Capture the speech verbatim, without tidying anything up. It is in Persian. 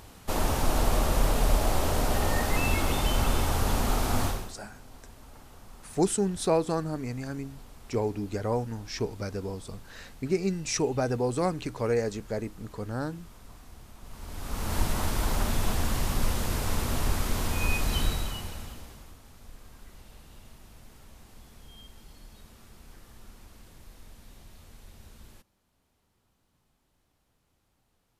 فسون سازان هم یعنی همین جادوگران و شعبده بازان. میگه این شعبده بازا هم که کارهای عجیب غریب میکنن،